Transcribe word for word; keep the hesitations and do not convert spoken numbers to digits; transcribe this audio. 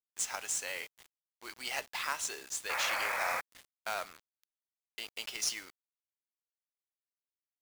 how to say, we, we had passes that she gave out um, in, in case you